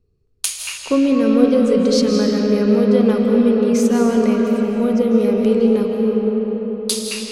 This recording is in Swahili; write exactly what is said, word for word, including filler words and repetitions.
Kumi na moja zidisha mara mia moja na kumi ni sawa na elfu moja mia mbili na kumi.